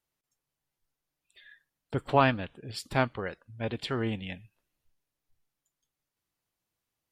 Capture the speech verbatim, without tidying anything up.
The climate is temperate Mediterranean.